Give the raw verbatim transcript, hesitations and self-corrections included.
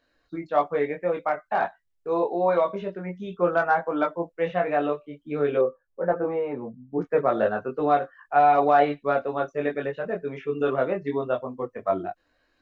Switch off হয়ে গেছে ওই পার্টটা। তো ওই অফিসে তুমি কি করলা না করলা, খুব প্রেসার গেল কি কি হইলো ওটা তুমি বুঝতে পারলে না। তো তোমার ওয়াইফ বা তোমার ছেলে পেলের সাথে তুমি সুন্দরভাবে জীবনযাপন করতে পারলা।